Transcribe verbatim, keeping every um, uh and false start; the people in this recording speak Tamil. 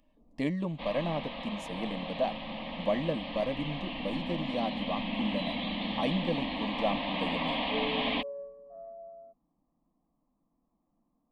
தெள்ளும் பரநாதத்தின் செயல் என்பதால் வள்ளல் பரவிந்து வைகரியாதி வாக்குள்ளன ஐங்கலை குன்றாம் உதயமே.